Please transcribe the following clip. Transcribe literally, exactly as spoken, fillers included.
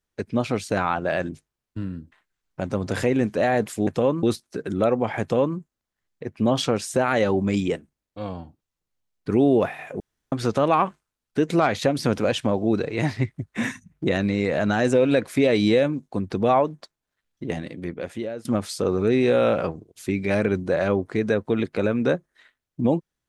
اتناشر ساعة على الأقل. امم. فأنت متخيل أنت قاعد في حيطان وسط الأربع حيطان اتناشر ساعة يوميا. اه. تروح والشمس طالعة، تطلع الشمس ما تبقاش موجودة يعني. يعني أنا عايز أقول لك في أيام كنت بقعد، يعني بيبقى في أزمة في الصيدلية أو في جرد أو كده كل الكلام ده، ممكن